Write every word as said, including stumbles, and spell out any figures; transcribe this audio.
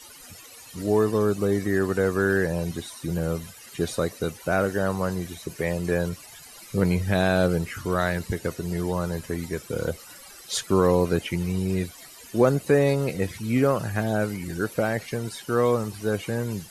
warlord lady or whatever, and just, you know, just like the battleground one, you just abandon when you have and try and pick up a new one until you get the scroll that you need. One thing, if you don't have your faction scroll in possession,